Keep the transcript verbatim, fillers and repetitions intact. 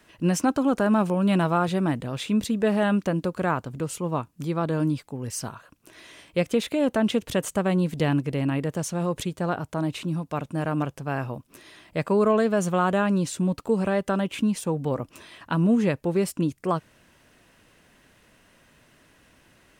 Dnes na tohle téma volně navážeme dalším příběhem, tentokrát v doslova divadelních kulisách. Jak těžké je tančit představení v den, kdy najdete svého přítele a tanečního partnera mrtvého? Jakou roli ve zvládání smutku hraje taneční soubor? A může pověstný tlak